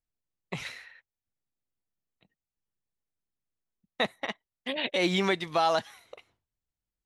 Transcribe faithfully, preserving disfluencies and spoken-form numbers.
É imã de bala.